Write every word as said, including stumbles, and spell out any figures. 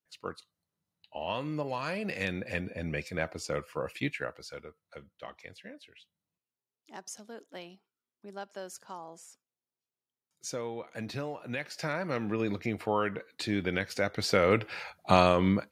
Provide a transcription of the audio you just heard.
experts on the line and and and make an episode for a future episode of, of Dog Cancer Answers. Absolutely. We love those calls. So until next time, I'm really looking forward to the next episode. Um,